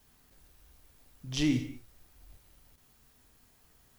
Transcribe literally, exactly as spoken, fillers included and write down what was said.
G